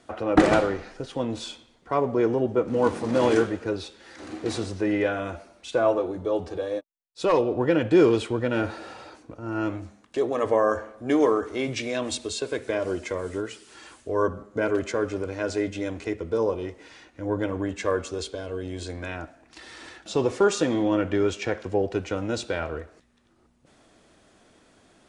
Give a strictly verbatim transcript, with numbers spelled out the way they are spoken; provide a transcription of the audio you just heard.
To my battery. This one's probably a little bit more familiar because this is the uh, style that we build today. So what we're going to do is we're going to um, get one of our newer A G M specific battery chargers, or a battery charger that has A G M capability, and we're going to recharge this battery using that. So the first thing we want to do is check the voltage on this battery.